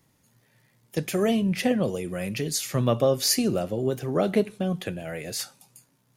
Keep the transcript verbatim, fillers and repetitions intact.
The terrain generally ranges from above sea level with rugged mountain areas.